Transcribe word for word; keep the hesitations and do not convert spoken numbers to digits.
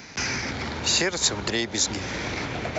сердце вдребезги.